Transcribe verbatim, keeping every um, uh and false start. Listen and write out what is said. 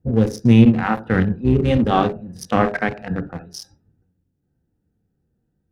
was named after an alien dog in Star Trek Enterprise.